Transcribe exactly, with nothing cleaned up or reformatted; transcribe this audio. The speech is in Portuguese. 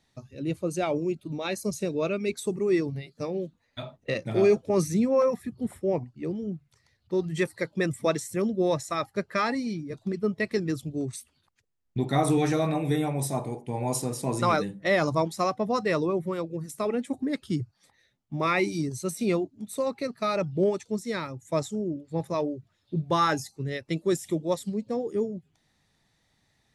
ela ia fazer a unha e tudo mais, então assim, agora meio que sobrou eu, né? Então, Ah, é, ou eu Aham. cozinho ou eu fico com fome. Eu não, todo dia ficar comendo fora esse trem, eu não gosto, sabe? Fica caro e a comida não tem aquele mesmo gosto. No caso, hoje ela não vem almoçar, tu, tu almoça Não, sozinha ela, daí. é, ela vai almoçar lá pra avó dela, ou eu vou em algum restaurante ou vou comer aqui. Mas, assim, eu não sou aquele cara bom de cozinhar. Eu faço, o- vamos falar, o, o básico, né? Tem coisas que eu gosto muito, então eu